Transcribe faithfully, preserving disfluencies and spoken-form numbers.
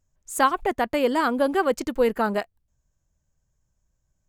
சாப்ட தட்டை எல்லாம் அங்கங்க வச்சுட்டு போயிருக்காங்க.